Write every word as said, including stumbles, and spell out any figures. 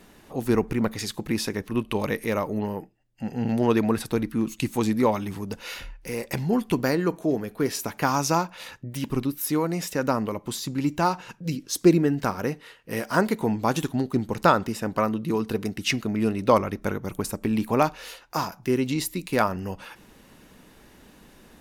ovvero prima che si scoprisse che il produttore era uno, uno dei molestatori più schifosi di Hollywood. Eh, è molto bello come questa casa di produzione stia dando la possibilità di sperimentare eh, anche con budget comunque importanti, stiamo parlando di oltre venticinque milioni di dollari per, per questa pellicola, a dei registi che hanno